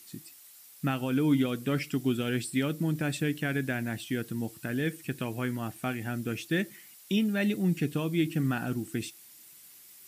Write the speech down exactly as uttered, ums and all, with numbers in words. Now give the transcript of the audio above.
مقاله و یادداشت و گزارش زیاد منتشر کرده در نشریات مختلف، کتاب‌های موفقی هم داشته. این ولی اون کتابیه که معروفش